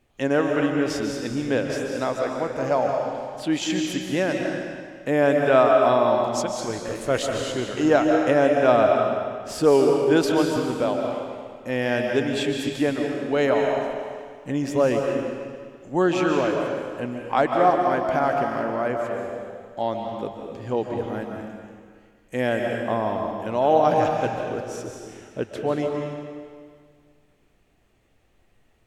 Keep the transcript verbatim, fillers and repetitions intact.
and everybody misses, and he missed. And I was like, what the hell? So he shoots again. And uh, um, essentially a professional shooter. Yeah, and uh, so this one's in the belly. And then he shoots again way off. And he's like, where's your rifle? And I dropped my pack and my rifle on the hill behind me. And um, and all I had was a twenty